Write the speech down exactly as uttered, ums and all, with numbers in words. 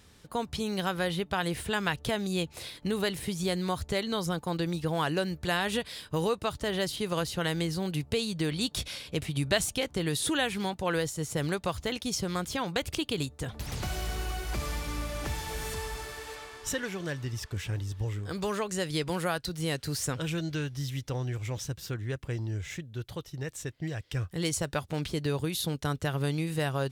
Camping ravagé par les flammes à Camier. Nouvelle fusillade mortelle dans un camp de migrants à Lonne-Plage. Reportage à suivre sur la maison du pays de Lic. Et puis du basket et le soulagement pour le S S M Le Portel qui se maintient en Betclic Elite. C'est le journal d'Élise Cochin. Élise, bonjour. Bonjour Xavier, bonjour à toutes et à tous. Un jeune de dix-huit ans en urgence absolue après une chute de trottinette cette nuit à Caen. Les sapeurs-pompiers de Rue sont intervenus vers